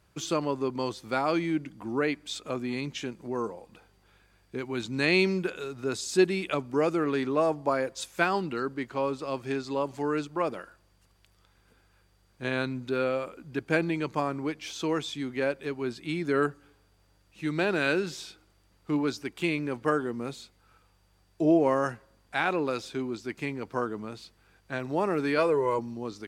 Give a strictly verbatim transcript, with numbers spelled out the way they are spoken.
some of the most valued grapes of the ancient world. It was named the city of brotherly love by its founder because of his love for his brother. And uh, depending upon which source you get, it was either Eumenes, who was the king of Pergamus, or Attalus, who was the king of Pergamus, and one or the other of them was the